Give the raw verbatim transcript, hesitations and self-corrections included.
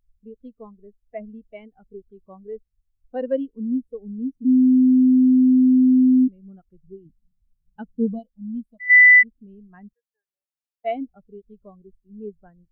अफ्रीकी कांग्रेस पहली पैन अफ्रीकी कांग्रेस फरवरी उन्नीस सौ उन्नीस में मुनक़िद हुई। अक्टूबर उन्नीस सौ उन्नीस में मैनचेस्टर पैन अफ्रीकी कांग्रेस की मेज़बानी